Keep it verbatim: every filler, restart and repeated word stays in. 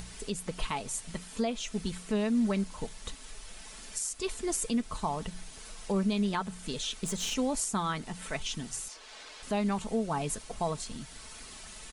is the case, the flesh will be firm when cooked. Stiffness in a cod or in any other fish is a sure sign of freshness, though not always of quality.